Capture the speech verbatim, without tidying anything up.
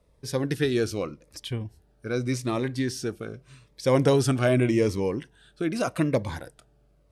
seventy-five years old. It's true. Whereas this knowledge is uh, seven thousand five hundred years old. So it is Akhanda Bharat.